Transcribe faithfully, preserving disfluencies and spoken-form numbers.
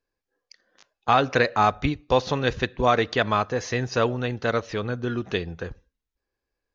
Altre A P I possono effettuare chiamate senza una interazione dell'utente.